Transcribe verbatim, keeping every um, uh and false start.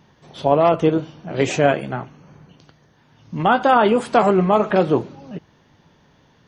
salatil isya'i. Mata yuftahul markazu?